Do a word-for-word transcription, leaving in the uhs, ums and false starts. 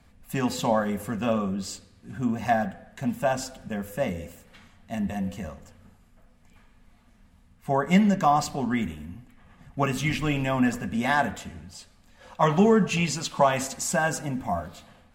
feel sorry for those who had confessed their faith and been killed. For in the gospel reading, what is usually known as the Beatitudes, our Lord Jesus Christ says in part,